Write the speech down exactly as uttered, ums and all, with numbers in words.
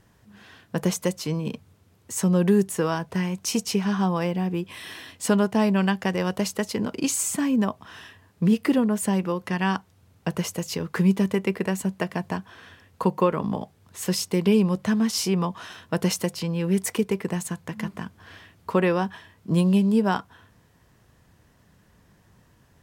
私たちにそのルーツを与え、父母を選び、その体の中で私たちの一切のミクロの細胞から私たちを組み立ててくださった方、心もそして霊も魂も私たちに植え付けてくださった方、これは人間には